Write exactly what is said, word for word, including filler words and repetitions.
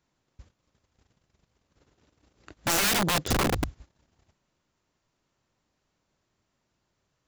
сургут